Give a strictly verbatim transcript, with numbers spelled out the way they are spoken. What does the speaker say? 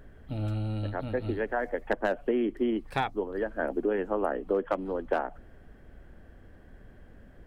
นะครับก็คือคล้ายๆกับ capacity ที่รวมระยะห่างไปด้วยเท่าไหร่โดยคำนวณจาก